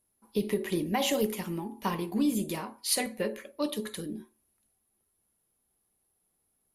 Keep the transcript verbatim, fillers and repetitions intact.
est peuplée majoritairement par les Guiziga, seul peuple autochtone.